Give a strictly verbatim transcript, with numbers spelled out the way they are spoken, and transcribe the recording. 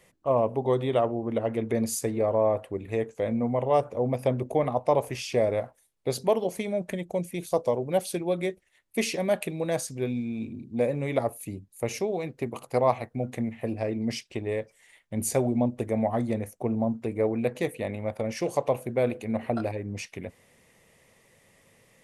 اه بقعد يلعبوا بالعقل بين السيارات والهيك، فانه مرات او مثلا بيكون على طرف الشارع، بس برضو في ممكن يكون في خطر، وبنفس الوقت فيش اماكن مناسبة لل... لانه يلعب فيه. فشو انت باقتراحك ممكن نحل هاي المشكلة؟ نسوي منطقة معينة في كل منطقة، ولا كيف يعني؟ مثلا شو خطر في بالك انه حل هاي المشكلة؟